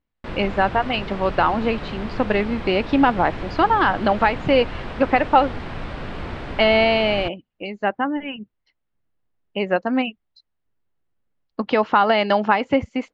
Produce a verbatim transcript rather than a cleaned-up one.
Exatamente, eu vou dar um jeitinho de sobreviver aqui, mas vai funcionar. Não vai ser. Eu quero fazer. É, exatamente, exatamente. O que eu falo é, não vai ser